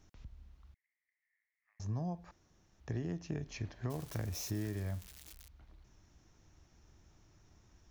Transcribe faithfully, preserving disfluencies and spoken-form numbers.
озноб третья четвертая серия